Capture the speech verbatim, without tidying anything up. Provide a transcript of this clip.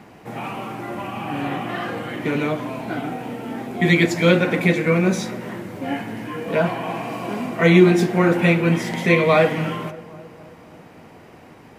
You don't know? Uh-huh. You think it's good that the kids are doing this? Yeah. Yeah? Uh-huh. Are you in support of penguins staying alive?